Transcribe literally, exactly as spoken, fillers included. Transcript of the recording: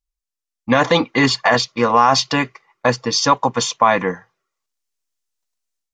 Nothing is as elastic as the silk of a spider.